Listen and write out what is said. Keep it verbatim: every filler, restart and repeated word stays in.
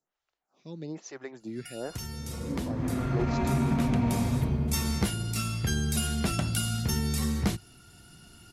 How many siblings do you have? Who are you close to?